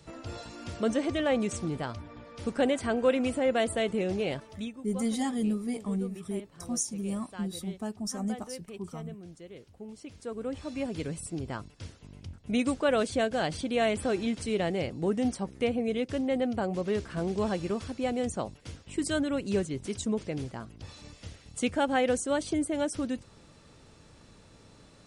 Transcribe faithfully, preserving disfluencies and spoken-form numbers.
먼저 헤드라인 뉴스입니다. 북한의 장거리 미사일 발사에 대응해 미국 Les déjà rénovés en livret transilien ne sont pas concernés par ce programme. 문제를 공식적으로 협의하기로 했습니다. 미국과 러시아가 시리아에서 일주일 안에 모든 적대 행위를 끝내는 방법을 강구하기로 합의하면서 휴전으로 이어질지 주목됩니다. 지카 바이러스와 신생아 소두